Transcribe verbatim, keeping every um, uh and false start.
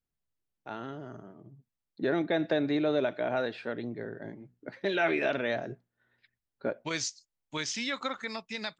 Ah, yo nunca entendí lo de la caja de Schrödinger en, en la vida real. Ca- Pues, pues sí, yo creo que no tiene